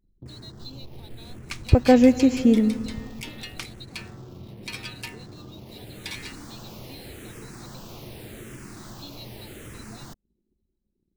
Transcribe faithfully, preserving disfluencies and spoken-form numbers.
покажите фильм